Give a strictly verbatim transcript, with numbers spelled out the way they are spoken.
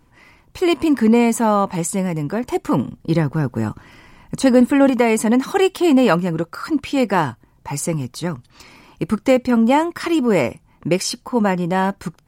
필리핀 근해에서 발생하는 걸 태풍이라고 하고요. 최근 플로리다에서는 허리케인의 영향으로 큰 피해가 발생했죠. 북태평양, 카리브해, 멕시코만이나 북